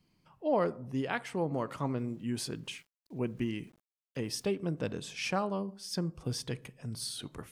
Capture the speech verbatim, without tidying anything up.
Or the actual more common usage would be a statement that is shallow, simplistic, and superficial.